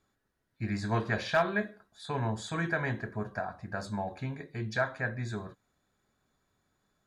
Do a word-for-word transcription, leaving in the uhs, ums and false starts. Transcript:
I risvolti a scialle sono solitamente portati da smoking e giacche a disordine.